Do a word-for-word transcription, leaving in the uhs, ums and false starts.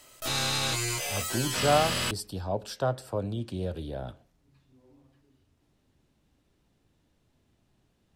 Abuja ist die Hauptstadt von Nigeria.